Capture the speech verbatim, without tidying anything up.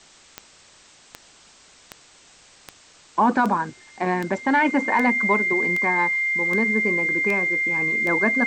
اه طبعا. آه بس انا عايزه اسالك برضو انت، بمناسبه انك بتعزف، يعني لو جات لك